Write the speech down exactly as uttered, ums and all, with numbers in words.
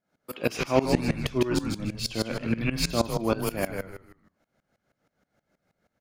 As Housing and Tourism Minister and Minister of Welfare.